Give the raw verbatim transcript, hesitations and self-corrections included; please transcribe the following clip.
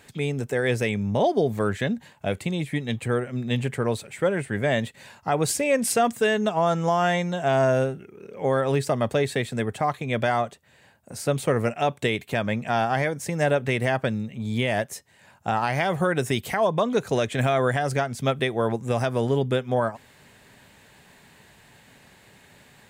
mean that there is a mobile version of Teenage Mutant Ninja Turtles Shredder's Revenge. I was seeing something online, uh, or at least on my PlayStation, they were talking about some sort of an update coming. Uh, I haven't seen that update happen yet. Uh, I have heard that the Cowabunga collection, however, has gotten some update where they'll have a little bit more